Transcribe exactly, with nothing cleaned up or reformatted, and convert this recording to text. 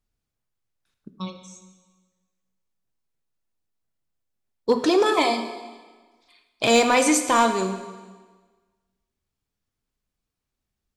Mas o clima é, é mais estável.